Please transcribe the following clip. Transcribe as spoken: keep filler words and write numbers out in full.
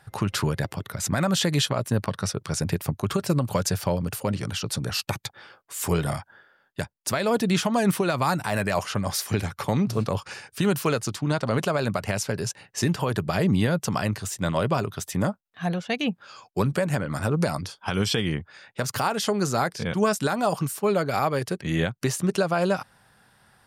Kultur, der Podcast. Mein Name ist Shaggy Schwarz und der Podcast wird präsentiert vom Kulturzentrum Kreuz e V mit freundlicher Unterstützung der Stadt Fulda. Ja, zwei Leute, die schon mal in Fulda waren, einer, der auch schon aus Fulda kommt und auch viel mit Fulda zu tun hat, aber mittlerweile in Bad Hersfeld ist, sind heute bei mir. Zum einen Christina Neuber. Hallo Christina. Hallo Shaggy. Und Bernd Hemmelmann. Hallo Bernd. Hallo Shaggy. Ich habe es gerade schon gesagt, ja. Du hast lange auch in Fulda gearbeitet, ja. Bist mittlerweile